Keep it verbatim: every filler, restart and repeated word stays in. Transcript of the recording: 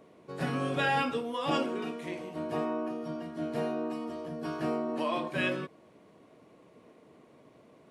Prove I'm the one who can walk that